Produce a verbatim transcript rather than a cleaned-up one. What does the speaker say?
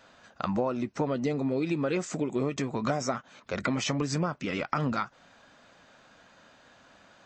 ambao walilipua majengo mawili marefu kuliko yote huko Gaza katika mashambulizi mapya ya anga.